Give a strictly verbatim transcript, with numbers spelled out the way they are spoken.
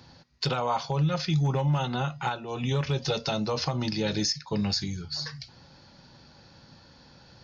Trabajó en la figura humana al óleo retratando a familiares y conocidos.